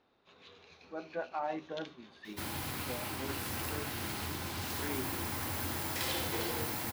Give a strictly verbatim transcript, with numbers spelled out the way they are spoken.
What the eye doesn't see, the earth doesn't breathe.